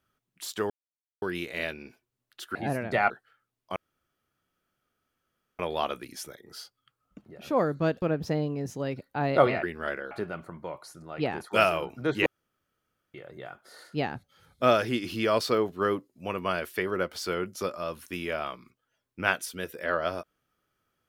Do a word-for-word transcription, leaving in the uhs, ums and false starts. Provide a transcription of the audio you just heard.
story and screen adapt on, on a lot of these things. Yeah. Sure, but what I'm saying is like I oh yeah screenwriter did them from books and like yeah this was, oh this yeah. Was, yeah yeah yeah uh he he also wrote one of my favorite episodes of the um Matt Smith era